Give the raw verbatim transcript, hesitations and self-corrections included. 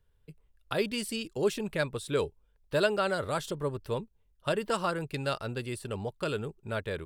ITC ocean క్యాంపస్లో తెలంగాణ రాష్ట్ర ప్రభుత్వం హరితహారం కింద అందజేసిన మొక్కలను నాటారు.